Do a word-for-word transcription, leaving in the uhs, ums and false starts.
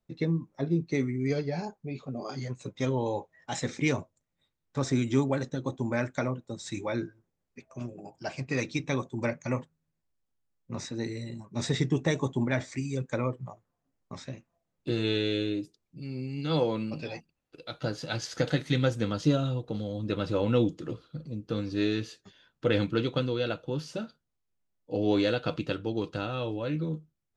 que alguien que vivió allá me dijo, no, allá en Santiago hace frío. Entonces yo igual estoy acostumbrado al calor, entonces igual es como la gente de aquí está acostumbrada al calor. No sé, de- no sé si tú estás acostumbrado al frío, al calor, no, no sé. Eh, no, No te da- acá, es es que acá el clima es demasiado, como demasiado neutro. Entonces, por ejemplo, yo cuando voy a la costa o voy a la capital Bogotá o algo,